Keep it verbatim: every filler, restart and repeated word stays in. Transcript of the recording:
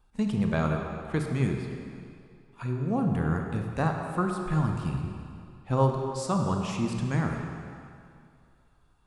Thinking about it, Chris mused. I wonder if that first palanquin held someone she's to marry.